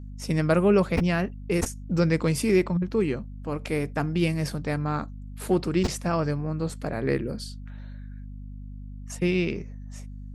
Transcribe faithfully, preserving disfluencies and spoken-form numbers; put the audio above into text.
Sin embargo, lo genial es donde coincide con el tuyo, porque también es un tema futurista o de mundos paralelos. Sí, sí.